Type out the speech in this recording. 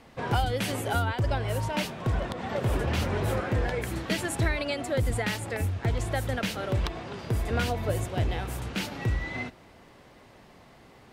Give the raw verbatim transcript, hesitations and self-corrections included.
Oh, this is, oh, I have to go on the other side? This is turning into a disaster. I just stepped in a puddle and my whole foot is wet now.